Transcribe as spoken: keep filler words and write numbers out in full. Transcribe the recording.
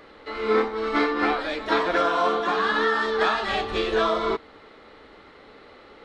Dalej ta droga, daleki lot.